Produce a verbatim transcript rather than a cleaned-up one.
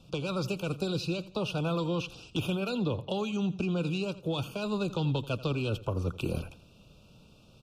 pegadas de carteles y actos análogos y generando hoy un primer día cuajado de convocatorias por doquier.